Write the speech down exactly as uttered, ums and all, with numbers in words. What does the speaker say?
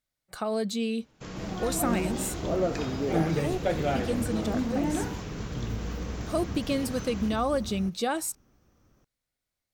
Psychology, or science, hope begins in a dark place. Hope begins with acknowledging just